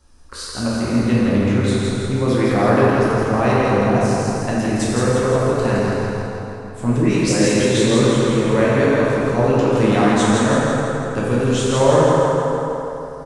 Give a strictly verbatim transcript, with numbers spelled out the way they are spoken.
Son of the Indian rangers, he was regarded as the pride of the West and the inspirator of the tenth. From the deep stages rose to be a graduate of the College of the Young Singer, the village store,